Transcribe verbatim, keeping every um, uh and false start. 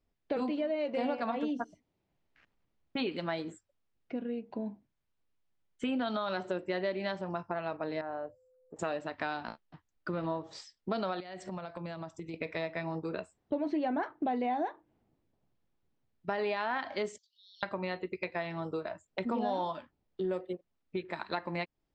Tortilla ¿Tú de, qué es lo de que más te gusta? maíz. Sí, de maíz. Qué rico. Sí, no, no, las tortillas de harina son más para las baleadas, ¿sabes? Acá comemos, bueno, baleadas es como la comida más típica que hay acá en Honduras. ¿Cómo se llama? ¿Baleada? Baleada es la comida típica que hay en Honduras. Es ¿Ya? como lo que significa la comida